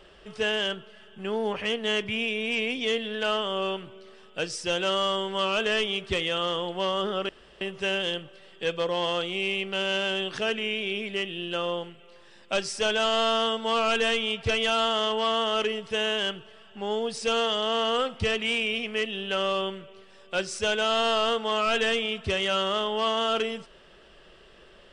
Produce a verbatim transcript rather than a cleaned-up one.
نوح نبي الله السلام عليك يا وارث إبراهيم خليل الله السلام عليك يا وارث موسى كليم الله السلام عليك يا وارث